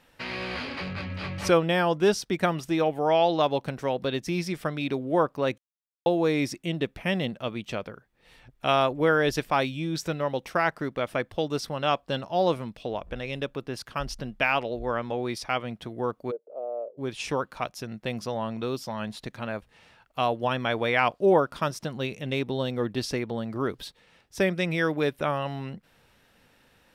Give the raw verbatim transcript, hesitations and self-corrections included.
So now this becomes the overall level control, but it's easy for me to work like always independent of each other. Uh, whereas if I use the normal track group, if I pull this one up, then all of them pull up, and I end up with this constant battle where I'm always having to work with uh, with shortcuts and things along those lines to kind of uh, wind my way out, or constantly enabling or disabling groups. Same thing here with um,